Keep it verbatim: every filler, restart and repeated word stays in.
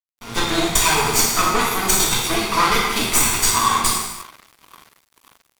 Details of reference to three granite peaks.